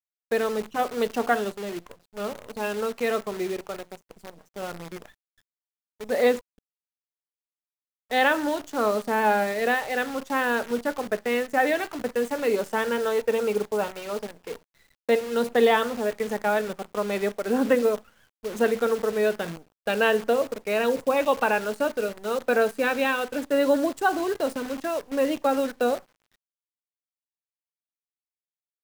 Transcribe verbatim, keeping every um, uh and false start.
pero me, cho- me chocan los médicos, ¿no? O sea, no quiero convivir con estas personas toda mi vida. Es, era mucho, o sea, era, era mucha, mucha competencia. Había una competencia medio sana, ¿no? Yo tenía mi grupo de amigos en el que nos peleábamos a ver quién sacaba el mejor promedio, por eso tengo, salí con un promedio tan, tan alto, porque era un juego para nosotros, ¿no? Pero sí había otros, te digo, mucho adulto, o sea, mucho médico adulto.